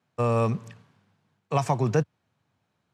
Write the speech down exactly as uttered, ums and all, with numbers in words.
La facultăți